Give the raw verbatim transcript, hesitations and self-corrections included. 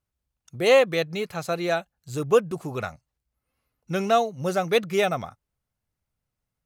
बे बेटनि थासारिया जोबोद दुखु गोनां। नोंनाव मोजां बेट गैया नामा?